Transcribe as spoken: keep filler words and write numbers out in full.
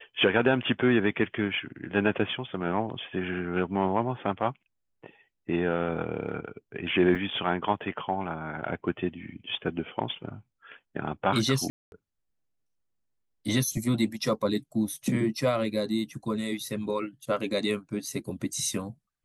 J'ai regardé un petit peu, il y avait quelques... La natation, ça m'a vraiment... c'était vraiment, vraiment sympa. Et, euh, et je l'avais vu sur un grand écran là, à côté du, du Stade de France. Là. Il y a un parc. Et j'ai, où... j'ai suivi au début, tu as parlé de course. Tu, tu as regardé, tu connais Usain Bolt, tu as regardé un peu de ses compétitions.